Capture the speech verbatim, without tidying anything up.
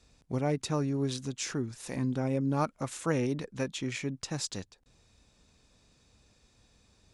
What I tell you is the truth, and I am not afraid that you should test it.